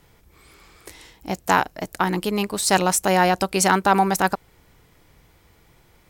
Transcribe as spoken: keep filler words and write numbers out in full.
Että, että ainakin niin kuin sellaista ja, ja toki se antaa mun mielestä aika